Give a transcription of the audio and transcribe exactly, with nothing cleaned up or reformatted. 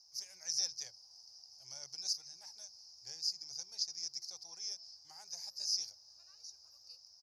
في انعزال تام. اما بالنسبه لنا احنا لا يا سيدي ما ثماش، هذه ديكتاتوريه ما عندها حتى صيغه.